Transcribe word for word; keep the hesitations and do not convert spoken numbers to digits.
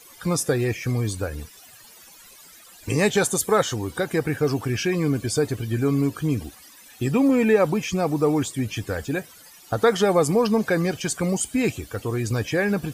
к настоящему изданию. Меня часто спрашивают, как я прихожу к решению написать определенную книгу, и думаю ли обычно об удовольствии читателя, а также о возможном коммерческом успехе, который изначально предполагается